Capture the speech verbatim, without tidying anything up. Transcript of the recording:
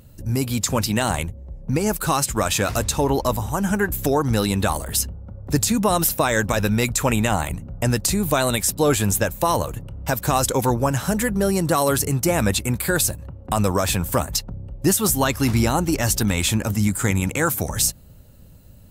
MiG twenty-nine, may have cost Russia a total of one hundred four million dollars. The two bombs fired by the MiG twenty-nine and the two violent explosions that followed have caused over one hundred million dollars in damage in Kherson, on the Russian front. This was likely beyond the estimation of the Ukrainian Air Force,